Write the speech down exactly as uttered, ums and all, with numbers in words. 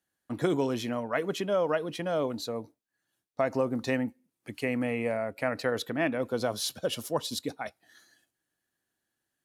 on Google is, you know, write what you know, write what you know. And so Pike Logan Taming became a uh, counterterrorist commando because I was a special forces guy.